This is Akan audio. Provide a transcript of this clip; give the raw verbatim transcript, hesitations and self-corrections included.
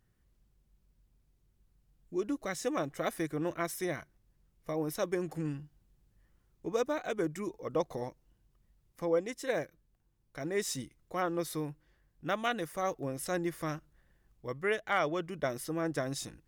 Wodu kwasɛm traffic no ase a, fa wo nsa benkum. Wobɛba abɛduru ɔdɔkɔ. Fa w'ani kyerɛ Kanesi kwan no so na ma ne fa wo nsa nifa wɔ bere a wadu Dansuma Junction.